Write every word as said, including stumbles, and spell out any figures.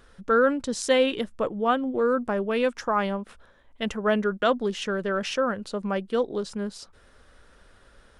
burned to say if but one word by way of triumph, and to render doubly sure their assurance of my guiltlessness.